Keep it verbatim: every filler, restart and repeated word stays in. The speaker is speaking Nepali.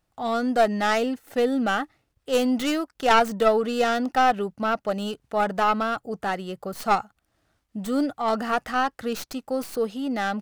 अन द नाइल फिल्ममा एन्ड्रयू क्याचडौरियानका रूपमा पनि पर्दामा उतारिएको छ, जुन अगाथा क्रिस्टीको सोही नामको